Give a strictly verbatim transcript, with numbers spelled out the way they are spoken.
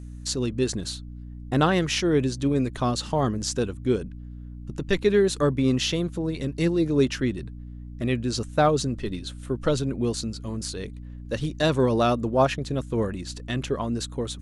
Silly business. And I am sure it is doing the cause harm instead of good. But the picketers are being shamefully and illegally treated, and it is a thousand pities, for President Wilson's own sake, that he ever allowed the Washington authorities to enter on this course of